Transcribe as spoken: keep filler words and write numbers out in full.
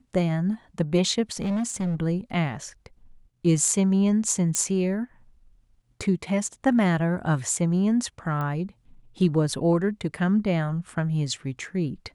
Then the bishops in assembly asked, "Is Simeon sincere?" To test the matter of Simeon's pride, he was ordered to come down from his retreat.